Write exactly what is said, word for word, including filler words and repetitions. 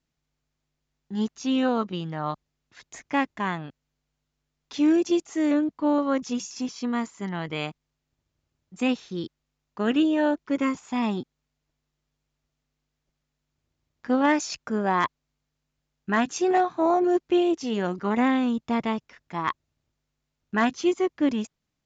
日曜日のふつかかん、休日運行を実施しますので、ぜひご利用ください。詳しくは、町のホームページをご覧いただくか、まちづくり